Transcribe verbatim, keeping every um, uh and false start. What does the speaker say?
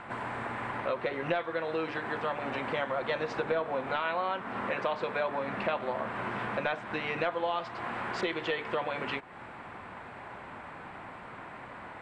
Okay, you're never going to lose your, your thermal imaging camera. Again, this is available in nylon, and it's also available in Kevlar. And that's the never lost Save a Jake thermal imaging.